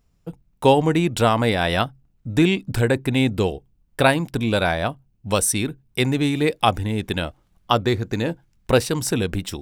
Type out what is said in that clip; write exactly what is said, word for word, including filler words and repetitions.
Comedy ഡ്രാമയായ ദിൽ ധഡക്നെ ദോ, crime ത്രില്ലറായ വസീർ എന്നിവയിലെ അഭിനയത്തിന് അദ്ദേഹത്തിന് പ്രശംസ ലഭിച്ചു.